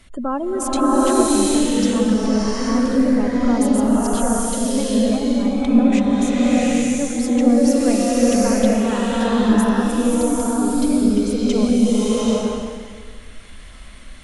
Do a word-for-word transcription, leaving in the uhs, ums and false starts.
The body was too much weakened by the attack of fear, and even by the process of its cure to permit the animated emotions. There was a joy of spring, which brought to her countless thoughts instinctively to images of joy.